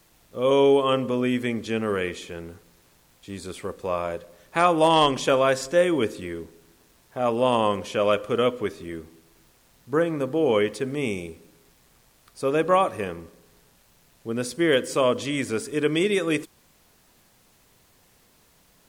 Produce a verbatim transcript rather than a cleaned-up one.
"O unbelieving generation," Jesus replied, "how long shall I stay with you? How long shall I put up with you? Bring the boy to me." So they brought him. When the spirit saw Jesus, it immediately